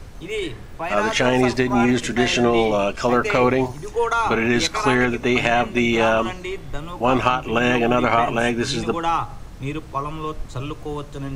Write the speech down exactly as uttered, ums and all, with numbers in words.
Uh, the Chinese didn't use traditional uh, color coding, but it is clear that they have the um, one hot leg, another hot leg. This is the